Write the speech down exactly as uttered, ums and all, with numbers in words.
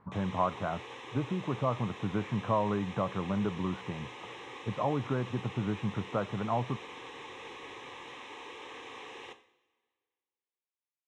podcast. This week we're talking with a physician colleague, Doctor Linda Bluestein. It's always great to get the physician perspective and also